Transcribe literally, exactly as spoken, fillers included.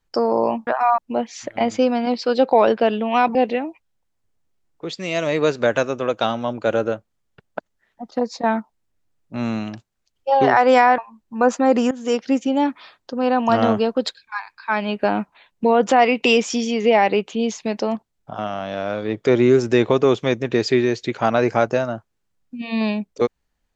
तो हाँ, बस हाँ। ऐसे ही मैंने सोचा कॉल कर लूँ। आप कर रहे हो? कुछ नहीं यार, वही बस बैठा था, थोड़ा काम वाम कर रहा था। अच्छा अच्छा। हम्म। यार तू। अरे यार, बस मैं रील्स देख रही थी ना, तो मेरा मन हो हाँ। गया कुछ खा, खाने का। बहुत सारी टेस्टी चीजें आ रही थी इसमें तो। हाँ यार, एक तो रील्स देखो तो उसमें इतनी टेस्टी टेस्टी खाना दिखाते हैं ना। हम्म। तो